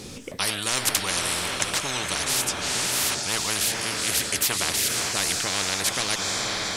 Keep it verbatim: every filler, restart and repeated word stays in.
I loved wearing a pool vest. And it was, it, it's a vest that you put on and it's got like